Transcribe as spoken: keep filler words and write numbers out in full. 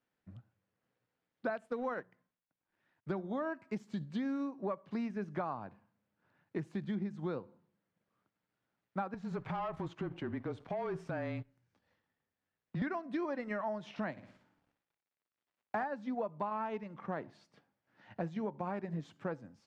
That's the work. The work is to do what pleases God, is to do his will. Now, this is a powerful scripture because Paul is saying, you don't do it in your own strength. As you abide in Christ, as you abide in his presence,